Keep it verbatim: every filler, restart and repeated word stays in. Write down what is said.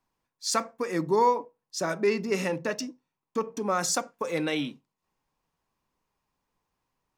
sappo e goo sa ɓeydi hen tati tottuma sappo e nayi.